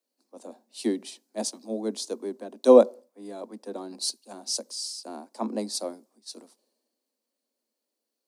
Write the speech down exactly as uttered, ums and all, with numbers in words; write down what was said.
with a huge, massive mortgage that we were about to do it. We uh, we did own uh, six uh, companies, so we sort of